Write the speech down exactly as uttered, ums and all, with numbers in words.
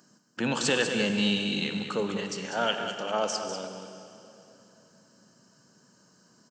بمختلف يعني مكوناتها، الإجدراس و